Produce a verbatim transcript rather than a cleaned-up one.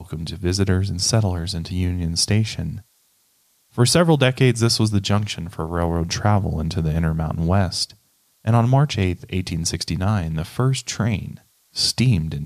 welcomed visitors and settlers into Union Station. For several decades, this was the junction for railroad travel into the Intermountain West, and on March eighth, eighteen sixty-nine, the first train steamed into